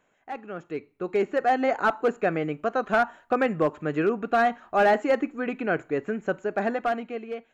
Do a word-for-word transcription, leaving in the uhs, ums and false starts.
Agnostic, तो क्या इससे पहले आपको इसका मीनिंग पता था? कमेंट बॉक्स में जरूर बताएं और ऐसी अधिक वीडियो की नोटिफिकेशन सबसे पहले पाने के लिए